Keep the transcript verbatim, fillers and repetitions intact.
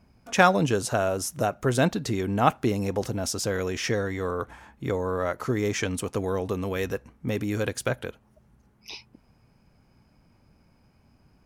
challenges has that presented to you, not being able to necessarily share your your uh, creations with the world in the way that maybe you had expected?